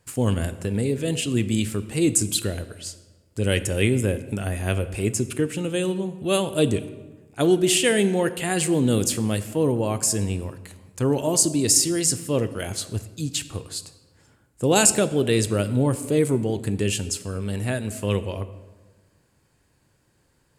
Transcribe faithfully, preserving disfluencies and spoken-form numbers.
format that may eventually be for paid subscribers. Did I tell you that I have a paid subscription available? Well, I do. I will be sharing more casual notes from my photo walks in New York. There will also be a series of photographs with each post. The last couple of days brought more favorable conditions for a Manhattan photo walk,